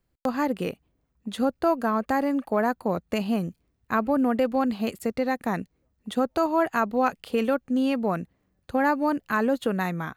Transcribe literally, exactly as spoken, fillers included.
ᱡᱚᱦᱟᱨ ᱜᱮ ᱡᱷᱚᱛᱚ ᱜᱟᱣᱛᱟ ᱨᱮᱱ ᱠᱚᱲᱟ ᱠᱚ ᱛᱮᱦᱮᱧ ᱟᱵᱚ ᱱᱚᱰᱮ ᱵᱚᱱ ᱦᱮᱡ ᱥᱮᱴᱮᱨ ᱟᱠᱟᱱ ᱡᱷᱚᱛᱚ ᱦᱚᱲ ᱟᱵᱚᱣᱟᱜ ᱠᱷᱮᱞᱳᱰ ᱱᱤᱭᱮ ᱵᱚᱱ ᱛᱷᱚᱲᱟ ᱵᱚᱱ ᱟᱞᱳᱪᱚᱱᱟᱭ ᱢᱟ ᱾